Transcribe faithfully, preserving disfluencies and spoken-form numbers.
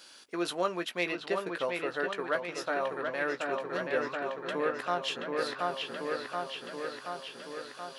It was one which made it, it difficult for her to reconcile her marriage with Linda to her conscience.